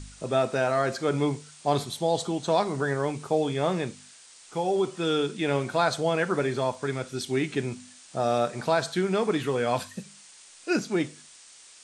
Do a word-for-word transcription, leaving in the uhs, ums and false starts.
about that. All right, let's go ahead and move on to some small school talk. We're bringing our own Cole Young. And Cole, with the, you know, in class one, everybody's off pretty much this week. And uh, in class two, nobody's really off this week.